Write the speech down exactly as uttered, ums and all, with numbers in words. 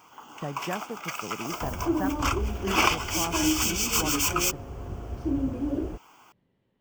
Digester facilities that accept processed wastewater treatment.